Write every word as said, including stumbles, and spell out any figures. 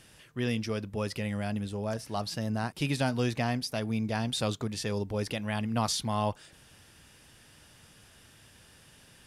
Really enjoyed the boys getting around him as always. Love seeing that. Kickers don't lose games, they win games. So it was good to see all the boys getting around him. Nice smile.